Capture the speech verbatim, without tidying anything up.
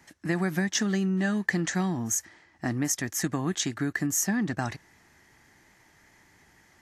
There were virtually no controls, and Mister Tsubouchi grew concerned about it.